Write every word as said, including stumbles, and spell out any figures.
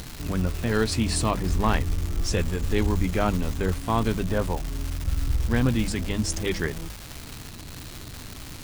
when the Pharisees sought his life, said that they were begotten of their father the devil. Remedies against hatred.